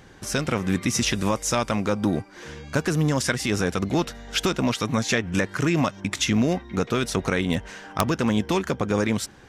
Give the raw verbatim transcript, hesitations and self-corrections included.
Центра в две тысячи двадцатом году. Как изменилась Россия за этот год? Что это может означать для Крыма и к чему готовится Украине? Об этом и не только поговорим с